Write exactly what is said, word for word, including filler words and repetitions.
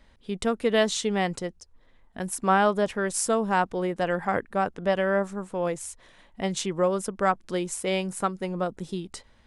He took it as she meant it, and smiled at her so happily that her heart got the better of her voice, and she rose abruptly, saying something about the heat.